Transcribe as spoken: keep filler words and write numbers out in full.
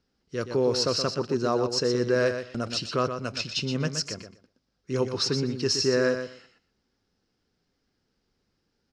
Jako self-supported závodce jede například napříč Německem. Jeho poslední vítěz je